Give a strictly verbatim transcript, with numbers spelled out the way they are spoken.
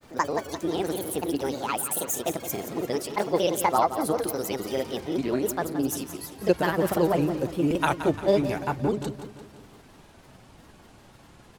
valor de quinhentos e sessenta milhões de reais, setenta por cento montante para o governo estadual, os outros duzentos e oitenta milhões para os municípios. O deputado falou ainda que a campanha há muito